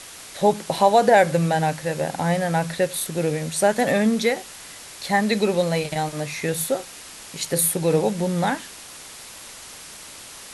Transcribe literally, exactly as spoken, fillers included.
Top hava derdim ben akrebe. Aynen, akrep su grubuymuş. Zaten önce kendi grubunla iyi anlaşıyorsun. İşte su grubu bunlar.